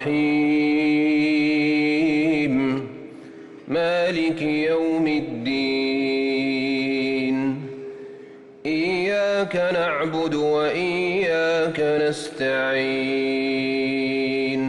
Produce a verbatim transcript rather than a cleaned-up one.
الرحيم مالك يوم الدين إياك نعبد وإياك نستعين